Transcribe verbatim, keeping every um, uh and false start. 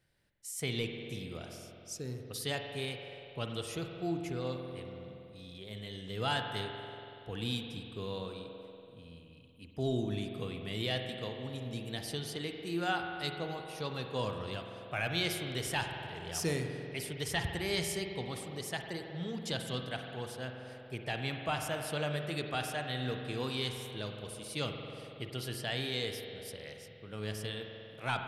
selectivas. Sí. O sea que cuando yo escucho en, y en el debate político y, y, y público y mediático una indignación selectiva, es como yo me corro, digamos. Para mí es un desastre, digamos. Sí. Es un desastre ese, como es un desastre muchas otras cosas que también pasan, solamente que pasan en lo que hoy es la oposición. Entonces ahí es, no sé, no voy a hacer rap.